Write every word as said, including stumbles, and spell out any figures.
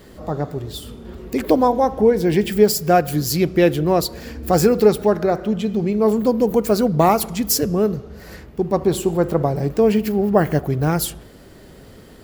pagar por isso. Tem que tomar alguma coisa. A gente vê a cidade vizinha, perto de nós, fazendo o transporte gratuito de domingo. Nós não estamos dando conta de fazer o básico dia de semana para a pessoa que vai trabalhar. Então a gente vai marcar com o Inácio.